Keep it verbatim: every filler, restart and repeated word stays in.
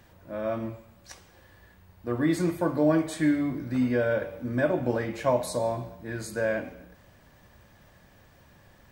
Um, the reason for going to the uh, metal blade chop saw is that